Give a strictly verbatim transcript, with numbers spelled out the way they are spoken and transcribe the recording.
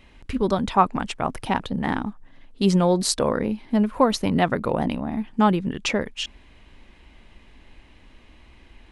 People don't talk much about the captain now. He's an old story, and of course they never go anywhere, not even to church.